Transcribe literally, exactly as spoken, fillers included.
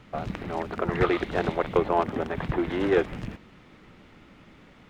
Uh, you know, it's going to really depend on what goes on for the next two years.